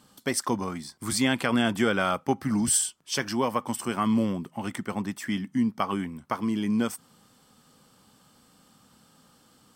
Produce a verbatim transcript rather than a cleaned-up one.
Space Cowboys. Vous y incarnez un dieu à la Populous. Chaque joueur va construire un monde en récupérant des tuiles une par une, parmi les neuf